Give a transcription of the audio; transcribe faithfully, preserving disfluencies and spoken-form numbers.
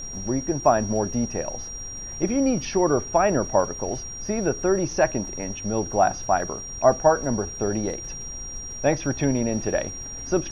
where you can find more details. If you need shorter, finer particles, see the thirty-second inch milled glass fiber, our part number thirty-eight. Thanks for tuning in today.